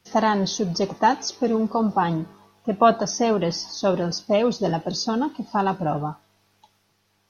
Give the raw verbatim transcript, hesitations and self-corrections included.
Estaran subjectats per un company, que pot asseure's sobre els peus de la persona que fa la prova.